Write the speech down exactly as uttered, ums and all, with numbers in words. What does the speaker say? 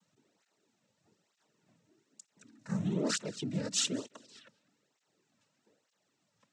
Можно тебе отшлепать.